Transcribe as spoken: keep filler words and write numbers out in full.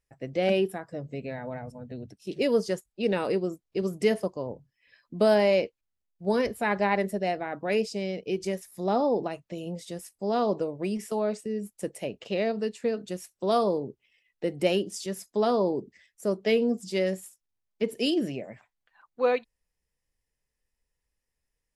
the dates. I couldn't figure out what I was going to do with the kid. It was just, you know, it was, it was difficult. But once I got into that vibration, it just flowed, like things just flowed. The resources to take care of the trip just flowed. The dates just flowed. So things just, it's easier. Well,